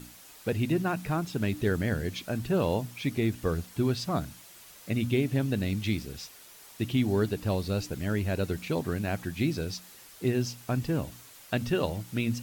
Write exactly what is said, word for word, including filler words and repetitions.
But he did not consummate their marriage until she gave birth to a son, and he gave him the name Jesus. The key word that tells us that Mary had other children after Jesus is until. Until means